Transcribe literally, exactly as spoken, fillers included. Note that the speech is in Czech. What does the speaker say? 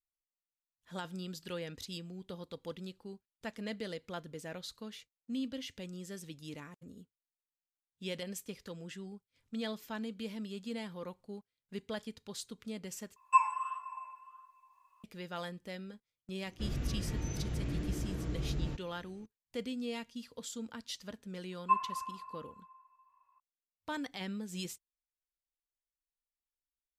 Hlavním zdrojem příjmů tohoto podniku tak nebyly platby za rozkoš, nýbrž peníze z vydírání. Jeden z těchto mužů měl Fanny během jediného roku vyplatit postupně deset ekvivalentem nějakých tři sta třicet tisíc dnešních dolarů, tedy nějakých osm a čtvrt milionu českých korun. Pan M. zjistil